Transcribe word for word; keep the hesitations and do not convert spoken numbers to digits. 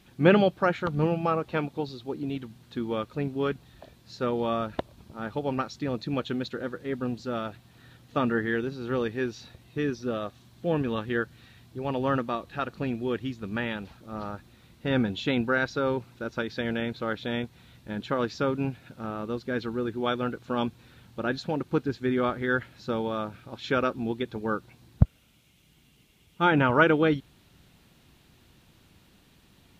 Minimal pressure, minimal amount of chemicals is what you need to, to uh, clean wood. So uh, I hope I'm not stealing too much of Mister Everett Abrams' uh, thunder here. This is really his his uh, formula here. You want to learn about how to clean wood, he's the man. Uh, him and Shane Brasso, if that's how you say your name, sorry Shane, and Charlie Soden, uh, those guys are really who I learned it from. But I just wanted to put this video out here, so uh, I'll shut up and we'll get to work. Alright, now right away